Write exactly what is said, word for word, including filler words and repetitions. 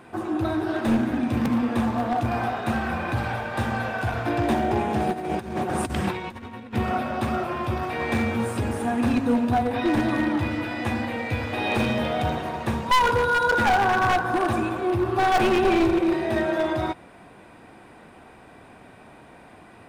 세상이 또 말고 모두라 거짓말이